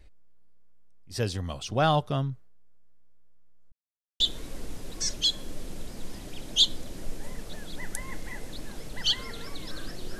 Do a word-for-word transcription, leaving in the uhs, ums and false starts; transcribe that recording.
He says you're most welcome.